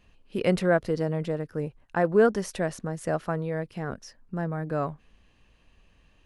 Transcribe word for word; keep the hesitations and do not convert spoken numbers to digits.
he interrupted energetically. "I will distress myself on your account, my Margot."